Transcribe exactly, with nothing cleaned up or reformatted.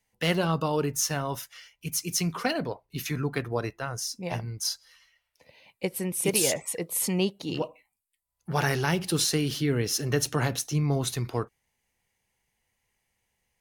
better about itself. It's it's incredible if you look at what it does. Yeah. And it's insidious. It's, it's sneaky. What, what I like to say here is, and that's perhaps the most important,